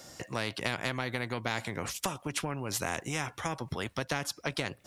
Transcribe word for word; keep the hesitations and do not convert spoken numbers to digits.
Like, am I going to go back and go, fuck, which one was that? Yeah, probably. But that's, again,